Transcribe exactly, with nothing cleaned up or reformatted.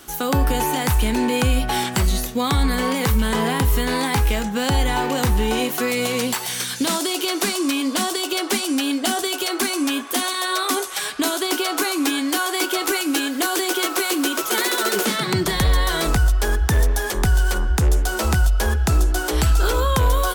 Focused as can be, I just wanna live my life and like a bird I will be free. No, they can bring me, no, they can bring me, no, they can bring me down. No, they can bring me, no, they can bring me, no, they can bring me down, down, down. Ooh.